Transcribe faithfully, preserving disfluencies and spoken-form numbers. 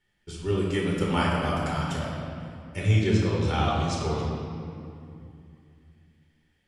just really giving to Mike about the contract. And he just goes out and he scores